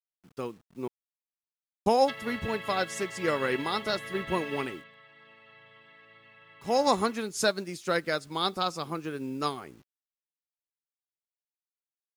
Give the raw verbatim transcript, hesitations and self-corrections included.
So, no. Cole, three point five six E R A. Montas, three point one eight. Cole, one hundred seventy strikeouts. Montas, one hundred nine.